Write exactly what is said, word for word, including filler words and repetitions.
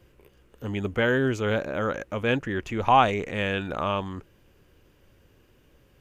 I mean, the barriers are, are, of entry are too high, and um,